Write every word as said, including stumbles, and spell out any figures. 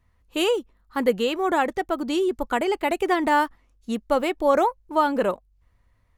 ஹே, அந்த கேமோட அடுத்த பகுதி இப்போ கடைல கிடைக்குதாம் டா. இப்பவே போறோம், வாங்குறோம்.